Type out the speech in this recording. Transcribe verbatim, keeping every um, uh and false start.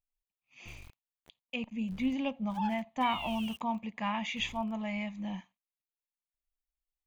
Ik wie dúdlik noch net ta oan de komplikaasjes fan de leafde.